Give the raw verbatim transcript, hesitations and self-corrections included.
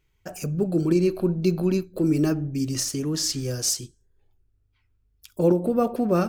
ebbugumu liri ku diguli kkumi na bbiri Celsius. Olukubakuba